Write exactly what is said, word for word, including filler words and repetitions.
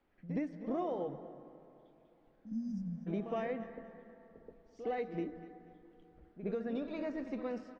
This probe is modified slightly because the nucleic acid sequence